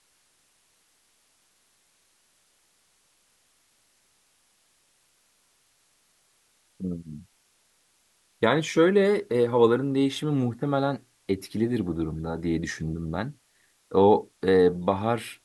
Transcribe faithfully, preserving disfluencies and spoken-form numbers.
Hmm. Yani şöyle e, havaların değişimi muhtemelen etkilidir bu durumda diye düşündüm ben. O e, bahar